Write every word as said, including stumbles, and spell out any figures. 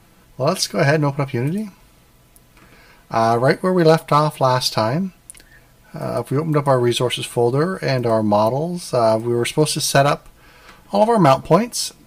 Well, let's go ahead and open up Unity. Uh, right where we left off last time, uh, if we opened up our resources folder and our models, uh, we were supposed to set up all of our mount points